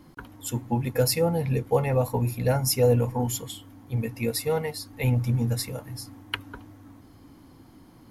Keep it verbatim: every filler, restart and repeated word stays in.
Sus publicaciones le pone bajo vigilancia de los rusos, investigaciones e intimidaciones.